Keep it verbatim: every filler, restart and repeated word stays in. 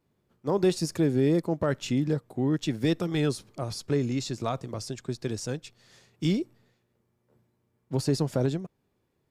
Não deixe de se inscrever, compartilha, curte, vê também os, as playlists lá, tem bastante coisa interessante. E vocês são fera demais.